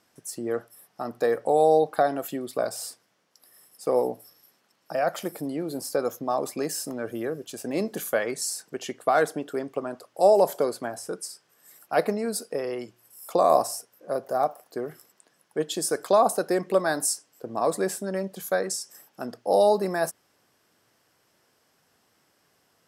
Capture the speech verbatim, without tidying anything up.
It's here, and they're all kind of useless. So I actually can use, instead of mouse listener here, which is an interface which requires me to implement all of those methods, I can use a class adapter, which is a class that implements the mouse listener interface and all the methods